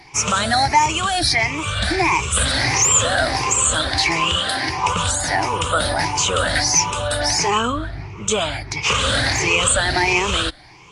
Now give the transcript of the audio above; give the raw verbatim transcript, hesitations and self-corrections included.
Spinal evaluation next. So sultry, so voluptuous, so dead. C S I Miami.